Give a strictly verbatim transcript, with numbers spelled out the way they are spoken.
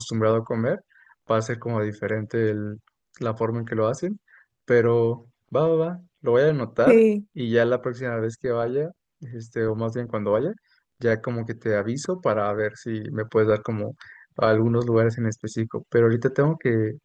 acostumbrado a comer, va a ser como diferente el- la forma en que lo hacen, pero va, va, va, lo voy a anotar Sí, y ya la próxima vez que vaya, este, o más bien cuando vaya, ya como que te aviso para ver si me puedes dar como algunos lugares en específico, pero ahorita tengo que